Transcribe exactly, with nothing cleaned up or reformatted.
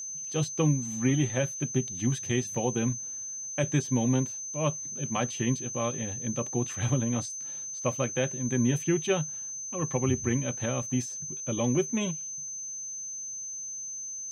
just don't really have the big use case for them at this moment, but it might change if I uh, end up go traveling or stuff like that in the near future. I will probably bring a pair of these along with me.